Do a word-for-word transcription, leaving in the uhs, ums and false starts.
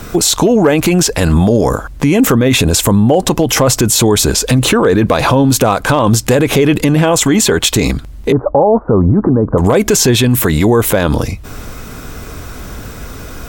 with school rankings and more. The information is from multiple trusted sources and curated by Homes dot com's dedicated in-house research team. It's all so you can make the right decision for your family.